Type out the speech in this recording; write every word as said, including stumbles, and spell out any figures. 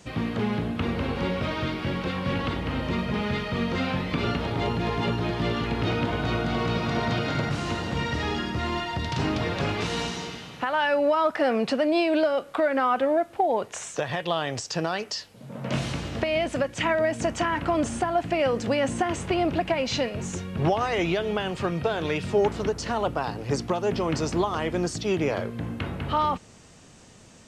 Hello, welcome to the New Look Granada Reports. The headlines tonight. Fears of a terrorist attack on Sellafield. We assess the implications. Why a young man from Burnley fought for the Taliban. His brother joins us live in the studio. Half